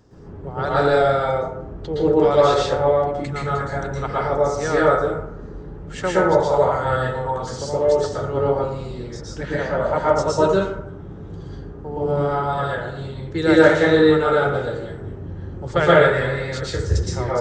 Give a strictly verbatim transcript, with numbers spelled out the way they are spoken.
وعلى طول بال الشباب يمكن أنا كانت ملاحظات زيادة وشباب صراحة يعني ما قصروا واستقبلوها لرحاب صدر ويعني بلا كلمة ولا ملل يعني وفعلا يعني شفت استهابة.